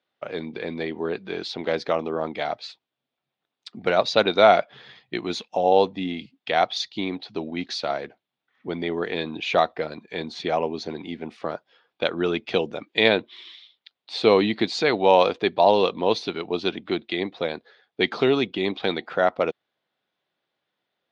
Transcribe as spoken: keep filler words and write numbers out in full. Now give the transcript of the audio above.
and and they were the, some guys got on the wrong gaps. But outside of that, it was all the gap scheme to the weak side when they were in shotgun and Seattle was in an even front that really killed them. And so you could say, well, if they bottled up most of it, was it a good game plan? They clearly game planned the crap out of